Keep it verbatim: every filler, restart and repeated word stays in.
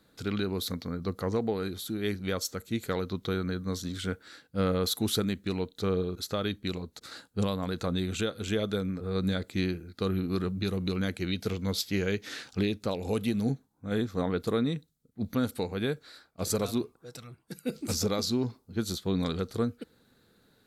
lebo som to nedokázal, bo sú jej viac takých, ale toto je jedna z nich, že uh, skúsený pilot, uh, starý pilot, veľa nalietaných, ži- žiaden uh, nejaký, ktorý by robil nejaké výtržnosti, hej, lietal hodinu, hej, na vetroni, úplne v pohode a zrazu, a zrazu keď ste spomínali vetroň,